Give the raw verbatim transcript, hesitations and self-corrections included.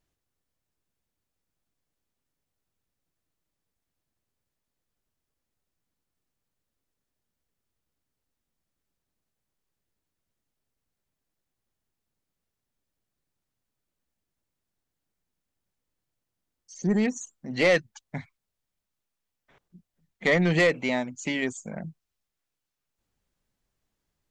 سيريس جاد. كأنه جاد يعني سيريس.